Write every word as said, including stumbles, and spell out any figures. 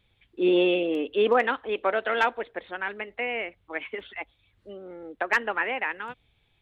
Y, y bueno, y por otro lado, pues personalmente, pues tocando madera, ¿no?